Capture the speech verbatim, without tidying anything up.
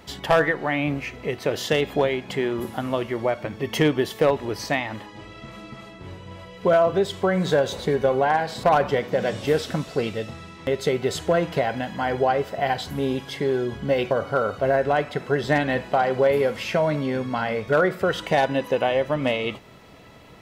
It's a target range. It's a safe way to unload your weapon. The tube is filled with sand. Well, this brings us to the last project that I've just completed. It's a display cabinet my wife asked me to make for her, but I'd like to present it by way of showing you my very first cabinet that I ever made.